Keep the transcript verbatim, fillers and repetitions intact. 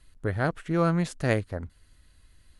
Perhaps you are mistaken.